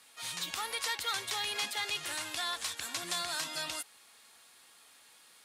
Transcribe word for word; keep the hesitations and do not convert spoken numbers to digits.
Chikonde cha choncho ine chanikanga amuna wanga